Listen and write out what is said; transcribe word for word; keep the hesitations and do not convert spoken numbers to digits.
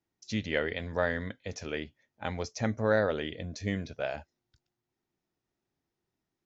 studio in Rome, Italy, and was temporarily entombed there.